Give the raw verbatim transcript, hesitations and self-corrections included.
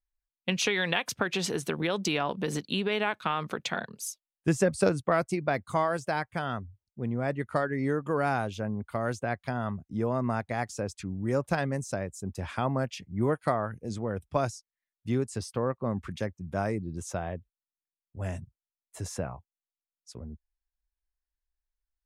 Ensure your next purchase is the real deal. Visit ebay dot com for terms. This episode is brought to you by Cars dot com. When you add your car to your garage on Cars dot com, you'll unlock access to real-time insights into how much your car is worth. Plus, view its historical and projected value to decide when to sell. So when